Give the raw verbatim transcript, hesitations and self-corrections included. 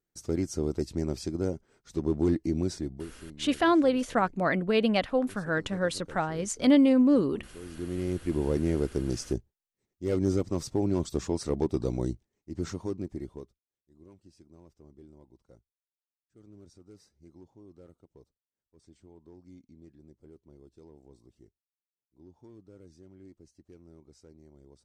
She found Lady Throckmorton waiting at home for her to her surprise, in a new mood.